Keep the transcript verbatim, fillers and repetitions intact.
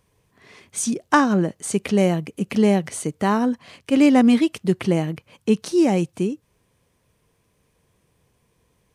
Si Arles c'est Clergue et Clergue c'est Arles, quelle est l'Amérique de Clergue et qui a été